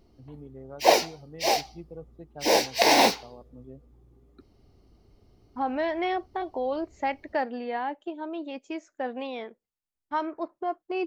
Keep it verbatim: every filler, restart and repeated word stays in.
नहीं मिलेगा तो हमें दूसरी तरफ से क्या करना चाहिए, बताओ आप मुझे। हमने अपना गोल सेट कर लिया कि हमें ये चीज करनी है, हम उसमें अपनी